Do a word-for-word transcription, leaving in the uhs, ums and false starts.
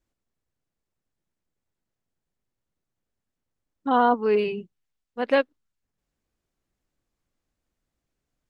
हाँ वही। मतलब